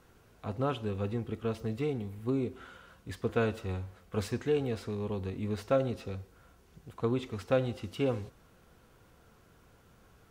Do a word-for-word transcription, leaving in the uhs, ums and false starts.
Однажды, в один прекрасный день, вы испытаете просветление своего рода, и вы станете, в кавычках, станете тем,